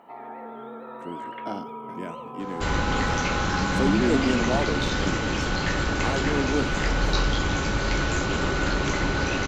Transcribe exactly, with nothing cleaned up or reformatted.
Uh, yeah, you know. So you know, being of all those things, I really would.